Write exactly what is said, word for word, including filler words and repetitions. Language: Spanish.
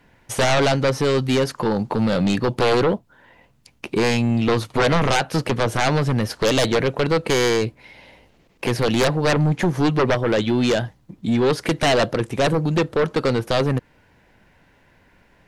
Estaba hablando hace dos días con, con mi amigo Pedro en los buenos ratos que pasábamos en la escuela. Yo recuerdo que, que solía jugar mucho fútbol bajo la lluvia. ¿Y vos qué tal? ¿Practicabas algún deporte cuando estabas en...